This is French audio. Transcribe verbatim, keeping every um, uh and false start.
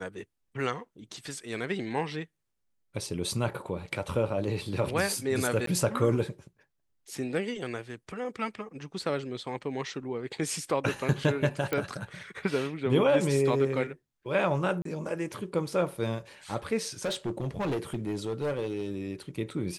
en avait plein. Il kiffait... Il y en avait, il mangeait. Ouais, c'est le snack, quoi. Quatre heures, allez, l'heure du, Ouais, mais il y du en avait plus ça plein. colle. C'est une dinguerie, il y en avait plein, plein, plein. Du coup, ça va, je me sens un peu moins chelou avec mes histoires de peinture et de feutre. J'avoue, j'avais Mais oublié ouais, cette histoire de mais colle. ouais, on a des, on a des trucs comme ça. Enfin, après, c- ça, je peux comprendre les trucs des odeurs et les trucs et tout.